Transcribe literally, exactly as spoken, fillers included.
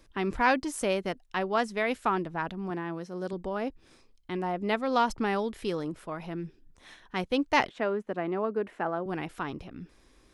I'm proud to say that I was very fond of Adam when I was a little boy, and I have never lost my old feeling for him. I think that shows that I know a good fellow when I find him.